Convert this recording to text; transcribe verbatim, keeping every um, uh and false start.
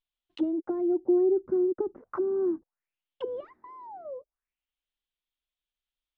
限界を超える感覚か。いや